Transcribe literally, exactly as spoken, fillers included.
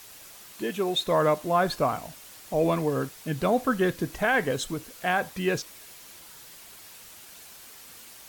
Digital Startup Lifestyle, all one word. And don't forget to tag us with at D S.